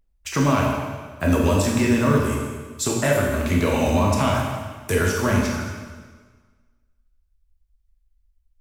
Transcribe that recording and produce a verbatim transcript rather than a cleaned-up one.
Extra mile, and the ones who get in early, so everyone can go home on time. There's Grainger.